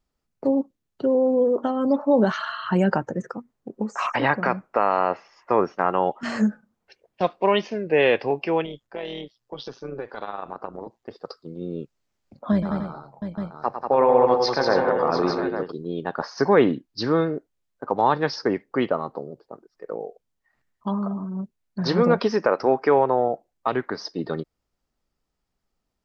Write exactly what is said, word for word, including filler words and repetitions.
東京側の方が早かったですか？遅早かっくはない。た。そうですね。あの、札幌に住んで、東京に一回引っ越して住んでからまた戻ってきたときに、はいはい。あの、札幌の地下街とか歩いてるときに、なんかすごい自分、なんか周りの人がゆっくりだなと思ってたんですけど、あなんかあ、なる自分がほど。気づいたら東京の歩くスピードに